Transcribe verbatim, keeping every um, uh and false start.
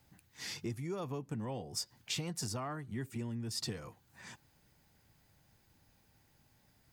If you have open roles, chances are you're feeling this too.